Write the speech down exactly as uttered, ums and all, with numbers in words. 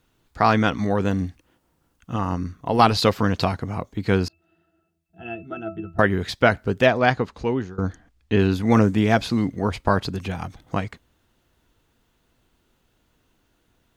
probably meant more than um, a lot of stuff we're going to talk about, because and it might not be the part you expect, but that lack of closure is one of the absolute worst parts of the job. Like,